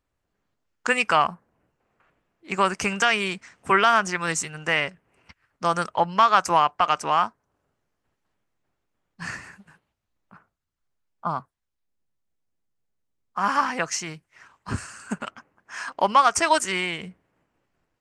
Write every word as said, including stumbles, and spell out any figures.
그니까, 이거 굉장히 곤란한 질문일 수 있는데, 너는 엄마가 좋아, 아빠가 좋아? 어. 아, 역시. 엄마가 최고지.